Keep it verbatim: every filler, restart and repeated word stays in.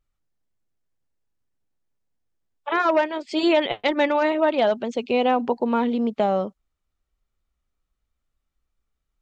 Ah, bueno, sí, el, el menú es variado. Pensé que era un poco más limitado.